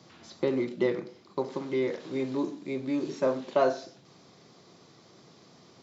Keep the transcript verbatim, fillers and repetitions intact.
spend with them. Confirm they we build we build some trust